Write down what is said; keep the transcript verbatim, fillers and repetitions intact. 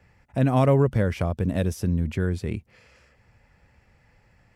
an auto repair shop in Edison, New Jersey.